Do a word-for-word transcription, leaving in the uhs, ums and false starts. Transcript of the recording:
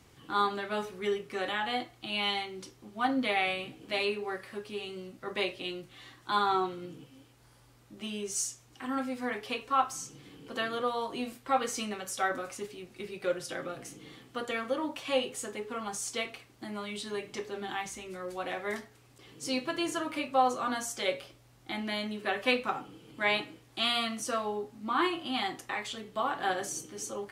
Um, they're both really good at it, and one day they were cooking or baking um, these, I don't know if you've heard of cake pops, but they're little, you've probably seen them at Starbucks if you if you go to Starbucks, but they're little cakes that they put on a stick, and they'll usually like dip them in icing or whatever. So you put these little cake balls on a stick, and then you've got a cake pop, right? And so my aunt actually bought us this little